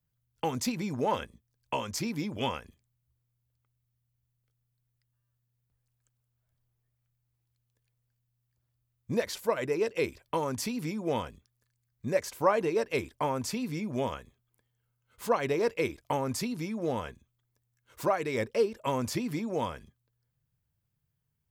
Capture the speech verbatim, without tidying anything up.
On T V One. On T V One. Next Friday at eight on T V One. Next Friday at eight on T V One. Friday at eight on T V One. Friday at eight on T V One.